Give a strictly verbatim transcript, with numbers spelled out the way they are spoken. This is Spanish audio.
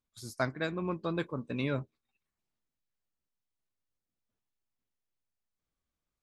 pues están creando un montón de contenido.